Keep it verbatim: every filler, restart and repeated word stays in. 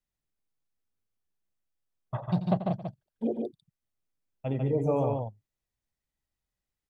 아니, 그래서